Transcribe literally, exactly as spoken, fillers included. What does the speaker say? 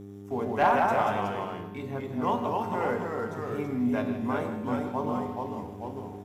For that time it had not occurred to him that it might be hollow.